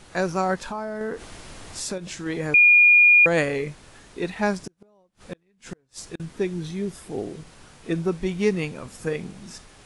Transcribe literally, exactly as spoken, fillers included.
As our entire century has gray, it has developed an interest in things youthful, in the beginning of things,